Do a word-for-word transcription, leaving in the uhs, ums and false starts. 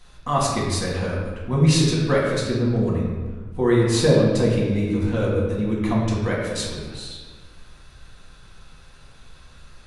"Ask him," said Herbert, "when we sit at breakfast in the morning," for he had said on taking leave of Herbert that he would come to breakfast with